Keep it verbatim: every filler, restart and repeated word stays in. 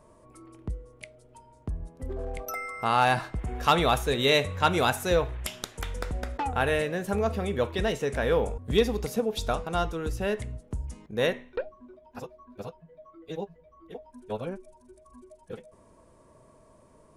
아, 감이 왔어요. 예, 감이 왔어요. 아래는 삼각형이 몇 개나 있을까요? 위에서부터 세봅시다. 하나, 둘, 셋, 넷, 다섯, 여섯, 일곱, 일곱, 여덟, 여덟.